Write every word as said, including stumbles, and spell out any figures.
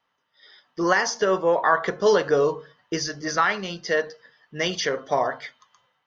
The Lastovo Archipelago is a designated nature park.